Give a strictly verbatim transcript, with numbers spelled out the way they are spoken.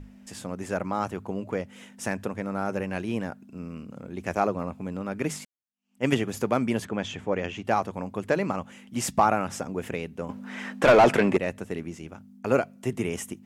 se sono disarmati o comunque sentono che non ha adrenalina, mh, li catalogano come non aggressivi. E invece questo bambino, siccome esce fuori agitato con un coltello in mano, gli sparano a sangue freddo, tra l'altro in diretta televisiva. Allora te diresti,